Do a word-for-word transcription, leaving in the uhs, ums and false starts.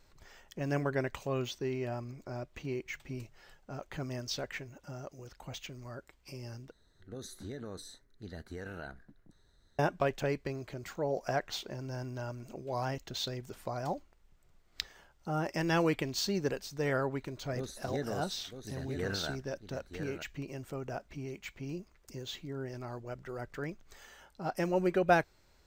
And then we're going to close the um, uh, P H P uh, command section uh, with question mark and los cielos y la tierra. That by typing Control X and then um, Y to save the file. Uh, and now we can see that it's there. We can type L S and we can see that uh, P H P info dot P H P is here in our web directory. Uh, and when we go back